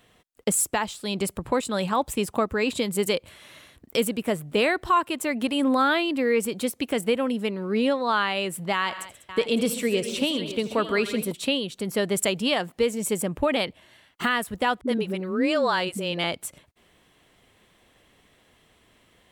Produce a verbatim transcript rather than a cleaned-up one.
especially and disproportionately helps these corporations? Is it is it because their pockets are getting lined, or is it just because they don't even realize that the industry has changed and corporations have changed? And so this idea of business is important has, without them even realizing it,